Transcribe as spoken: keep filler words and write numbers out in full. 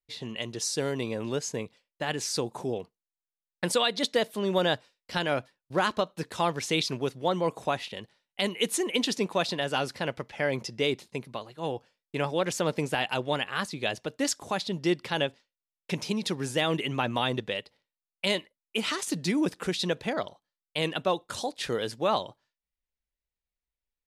and discerning and listening. That is so cool. And so I just definitely want to kind of wrap up the conversation with one more question. And it's an interesting question as I was kind of preparing today to think about like, oh, you know, what are some of the things that I want to ask you guys? But this question did kind of continue to resound in my mind a bit. And it has to do with Christian apparel and about culture as well.